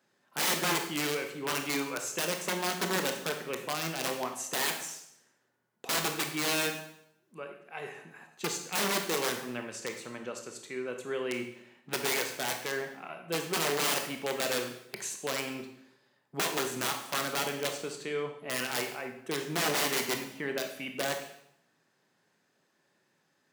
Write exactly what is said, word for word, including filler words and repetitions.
I agree with you. If you want to do aesthetics unlockable, that's perfectly fine. I don't want stats. Part of the gear, like, I just, I hope they learn from their mistakes from Injustice two. That's really the biggest factor. Uh, there's been a lot of people that have explained what was not fun about Injustice two, and I, I there's no way they didn't hear that feedback.